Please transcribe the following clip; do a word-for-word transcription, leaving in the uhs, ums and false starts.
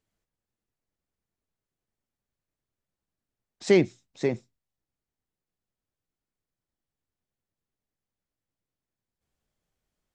Sì, sì.